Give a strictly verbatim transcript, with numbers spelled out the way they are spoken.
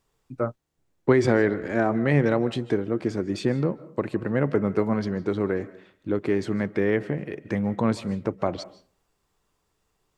Da. Pues a ver, a mí me genera mucho interés lo que estás diciendo, porque primero pues no tengo conocimiento sobre lo que es un E T F, eh, tengo un conocimiento parcial